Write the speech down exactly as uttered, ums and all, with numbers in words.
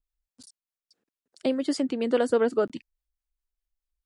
Hay mucho sentimiento en las obras góticas.